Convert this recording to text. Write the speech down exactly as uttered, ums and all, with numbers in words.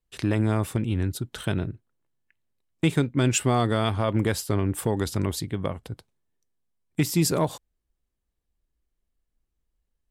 mich länger von ihnen zu trennen. Ich und mein Schwager haben gestern und vorgestern auf sie gewartet. Ist dies auch